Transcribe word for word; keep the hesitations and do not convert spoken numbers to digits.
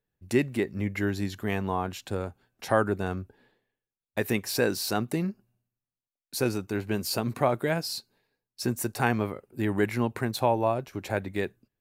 did get New Jersey's Grand Lodge to charter them, I think says something, says that there's been some progress since the time of the original Prince Hall Lodge, which had to get